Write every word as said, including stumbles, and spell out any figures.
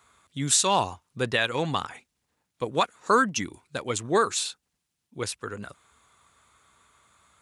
You saw the dead Omai, but what hurt you that was worse? Whispered another.